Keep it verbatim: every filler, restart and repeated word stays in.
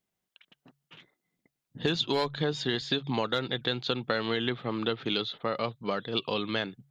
His work has received modern attention primarily from the philosophy of Bertell Ollman.